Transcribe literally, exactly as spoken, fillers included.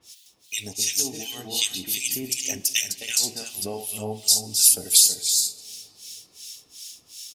In a civil war, he defeated and expelled those known surfers.